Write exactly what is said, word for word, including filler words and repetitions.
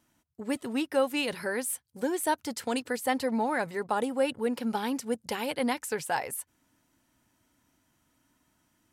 With Wegovy at Hers, lose up to twenty percent or more of your body weight when combined with diet and exercise.